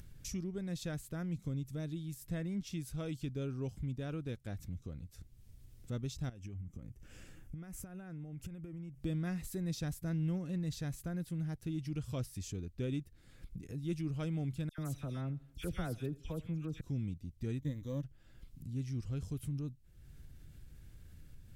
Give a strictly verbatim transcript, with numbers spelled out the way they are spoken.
شروع به نشستن میکنید و ریزترین چیزهایی که داره رخ میده رو دقت میکنید و بهش توجه میکنید. مثلا ممکنه ببینید به محض نشستن نوع نشستنتون حتی یه جور خاصی شده، دارید یه جورهای ممکنه مثلا به فضای پاتون رو تکون میدید، دارید انگار یه جورهای خودتون رو